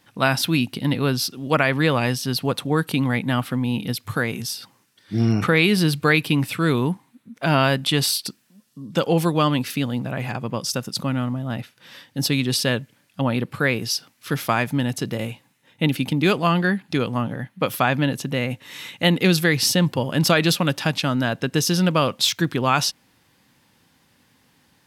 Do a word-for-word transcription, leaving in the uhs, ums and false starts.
last week, and it was what I realized is what's working right now for me is praise. Mm. Praise is breaking through uh, just the overwhelming feeling that I have about stuff that's going on in my life. And so you just said, I want you to praise for five minutes a day. And if you can do it longer, do it longer, but five minutes a day. And it was very simple. And so I just want to touch on that, that this isn't about scrupulosity.